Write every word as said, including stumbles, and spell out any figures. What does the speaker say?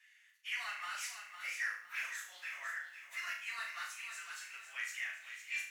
Elon Musk, hey, here, I was holding order. I feel like Elon Musk needs to listen to the voice cast. He's